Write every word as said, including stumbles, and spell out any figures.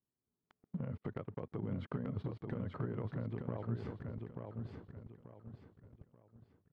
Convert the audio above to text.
I forgot about the windscreen. This is going to create all kinds of problems. All kinds of problems. All kinds of problems.